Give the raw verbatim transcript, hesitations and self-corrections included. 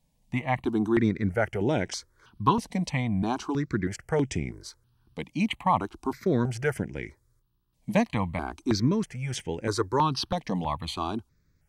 the active ingredient in Vectolex, both contain naturally produced proteins, but each product performs differently. Vectobac is most useful as a broad-spectrum larvicide